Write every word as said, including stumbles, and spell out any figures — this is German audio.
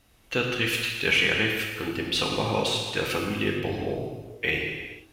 Da trifft der Sheriff an dem Sommerhaus der Familie Beaumont ein.